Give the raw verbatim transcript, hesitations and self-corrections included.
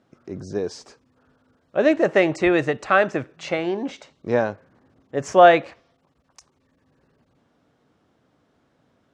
exist. I think the thing, too, is that times have changed. Yeah. It's like,